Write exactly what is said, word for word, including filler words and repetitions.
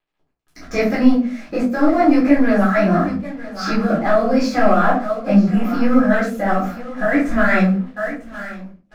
Tiffany is someone you can rely on. She will always show up and give you herself, her time, her time.